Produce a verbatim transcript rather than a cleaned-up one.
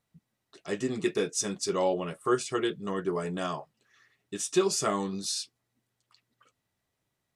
I didn't get that sense at all when I first heard it, nor do I now. It still sounds